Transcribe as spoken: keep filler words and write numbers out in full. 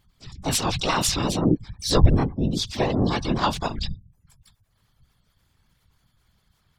das auf Glasfaser, sogenannten Nichtquellenleitern, aufbaut.